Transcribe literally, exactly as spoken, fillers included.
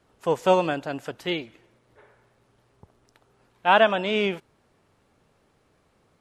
fulfillment and fatigue. Adam and Eve